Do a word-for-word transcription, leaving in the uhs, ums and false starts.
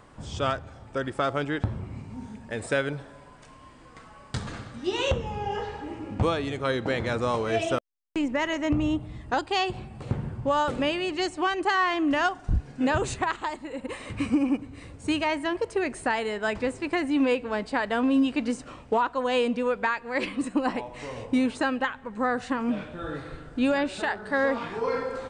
Shot thirty-five hundred and seven. Yeah! But you didn't call your bank as always, so. He's better than me. Okay. Well, maybe just one time. Nope. No shot. See, guys, don't get too excited. Like, just because you make one shot don't mean you could just walk away and do it backwards. Like, you some type of person. U S shot Curry.